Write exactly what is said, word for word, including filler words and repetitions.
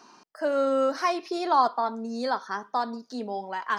คือให้พี่รอตอนนี้เหรอคะ? ตอนนี้กี่โมงแล้ว? อะ